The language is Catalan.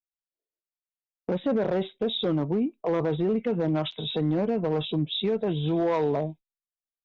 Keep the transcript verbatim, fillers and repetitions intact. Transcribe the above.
Les seves restes són avui a la basílica de Nostra Senyora de l'Assumpció de Zwolle.